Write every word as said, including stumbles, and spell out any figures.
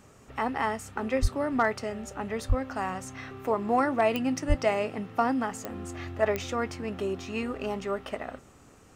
ms underscore martins underscore class for more writing into the day and fun lessons that are sure to engage you and your kiddos.